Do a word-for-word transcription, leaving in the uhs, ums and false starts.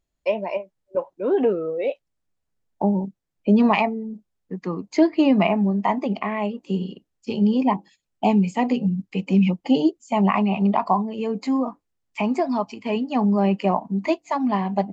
Em là em nổi đứa đừ ấy. Ồ, thế nhưng mà em từ từ trước khi mà em muốn tán tỉnh ai ấy, thì chị nghĩ là em phải xác định, phải tìm hiểu kỹ xem là anh này anh đã có người yêu chưa. Tránh trường hợp chị thấy nhiều người kiểu thích xong là bật